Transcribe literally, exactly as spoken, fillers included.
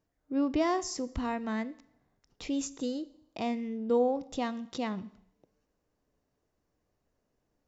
Rubiah Suparman Twisstii and Low Thia Khiang